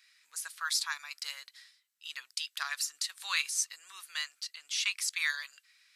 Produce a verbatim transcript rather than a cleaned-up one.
was the first time I did, you know, deep dives into voice and movement and Shakespeare and